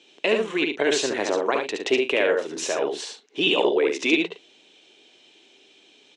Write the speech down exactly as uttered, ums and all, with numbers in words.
Every person has a right to take care of themselves. He always did.